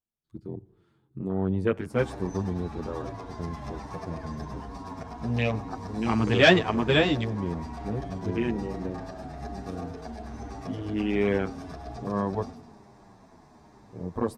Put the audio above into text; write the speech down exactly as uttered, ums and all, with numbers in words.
Испытывал. Но нельзя отрицать, что дома не продавали, потому что патентом не было. Не, не А модельяне а модельяне не умели, да? Модельяне, да. Да. И, а, вот, э, просто